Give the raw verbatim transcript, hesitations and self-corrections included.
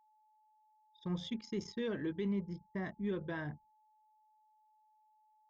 Son successeur, le bénédictin Urbain